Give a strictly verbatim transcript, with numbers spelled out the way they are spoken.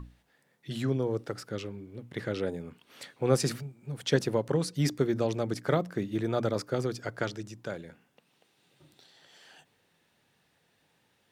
юного, так скажем, ну, прихожанина. У нас есть ну, в чате вопрос: исповедь должна быть краткой или надо рассказывать о каждой детали?